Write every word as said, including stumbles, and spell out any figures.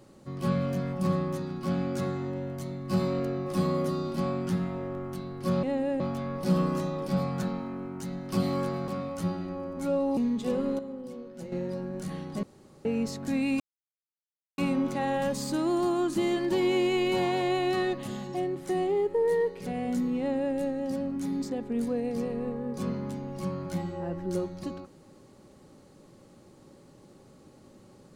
Scream castles in the air and feather canyons everywhere. I've looked at